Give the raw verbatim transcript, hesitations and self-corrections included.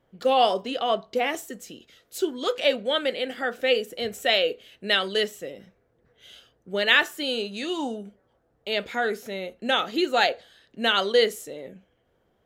gall, the audacity to look a woman in her face and say, now listen, when I seen you in person, no, he's like, now listen,